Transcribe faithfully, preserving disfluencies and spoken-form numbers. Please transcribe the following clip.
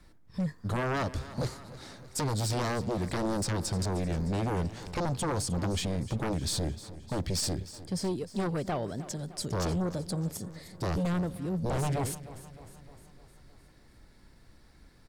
grow up， 这个就是要你的概念稍微成熟一点。每一个人他们做了什么东西不关你的事，关你屁事。就是又回到我们这个节目的宗旨 ，None of your business。